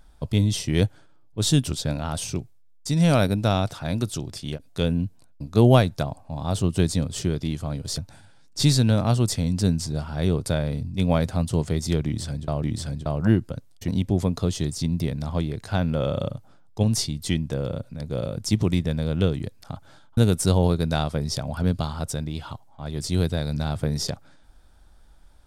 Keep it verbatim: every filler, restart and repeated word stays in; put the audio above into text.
编学，我是主持人阿树。今天要来跟大家谈一个主题，跟整个外岛阿树最近有去的地方有像。其实呢，阿树前一阵子还有在另外一趟坐飞机的旅程，到旅程到日本，选一部分科学经典，然后也看了宫崎骏的那个吉卜力的那个乐园哈，那个之后会跟大家分享，我还没把它整理好啊，有机会再跟大家分享。